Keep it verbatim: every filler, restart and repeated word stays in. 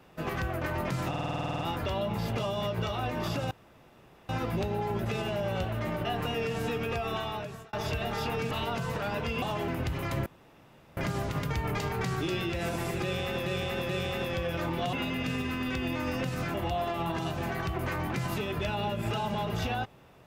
О том, что дальше будет этой землей, сошедшей от правил. И если молитва тебя замолчать,